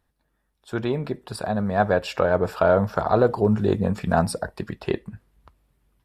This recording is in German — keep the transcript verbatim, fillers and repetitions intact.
Zudem gibt es eine Mehrwertsteuerbefreiung für alle grundlegenden Finanzaktivitäten.